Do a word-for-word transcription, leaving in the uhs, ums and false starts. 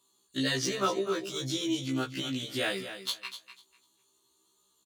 Lazima uwe kijijini Jumapili ijayo.